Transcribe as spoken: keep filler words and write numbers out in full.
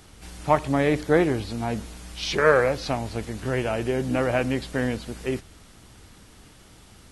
talk to my eighth graders, and I, sure, that sounds like a great idea. I'd never had any experience with eighth